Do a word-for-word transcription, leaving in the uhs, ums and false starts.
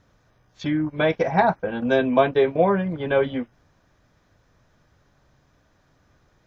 to make it happen. And then Monday morning, you know, you